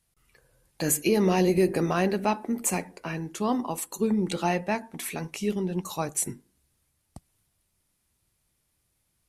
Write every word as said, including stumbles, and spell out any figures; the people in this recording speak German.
Das ehemalige Gemeindewappen zeigt einen Turm auf grünem Dreiberg mit flankierenden Kreuzen.